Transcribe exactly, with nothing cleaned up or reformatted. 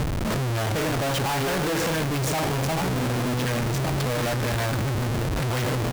taking a bunch of. I heard there's going to be something, something in the future, like that.